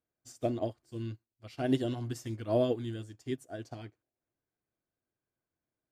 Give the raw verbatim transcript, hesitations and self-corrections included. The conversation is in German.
Ist dann auch so 'n wahrscheinlich auch noch 'n bisschen grauer Universitätsalltag.